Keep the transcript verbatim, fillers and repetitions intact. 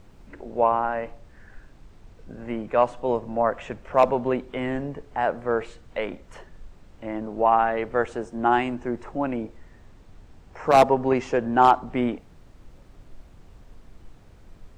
why the Gospel of Mark should probably end at verse eight, and why verses nine through twenty probably should not be